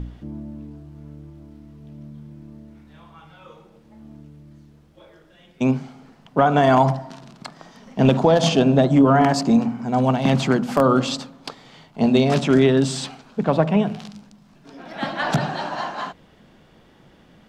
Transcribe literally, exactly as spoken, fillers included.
Right now, and the question that you are asking, and I want to answer it first, and the answer is because I can.